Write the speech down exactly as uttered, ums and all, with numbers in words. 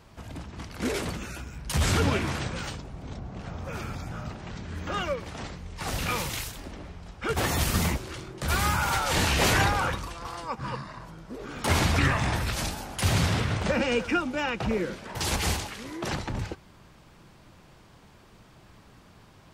Hey, come back here!